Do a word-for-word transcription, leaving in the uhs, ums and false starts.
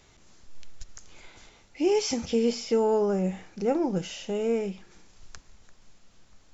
песенки веселые для малышей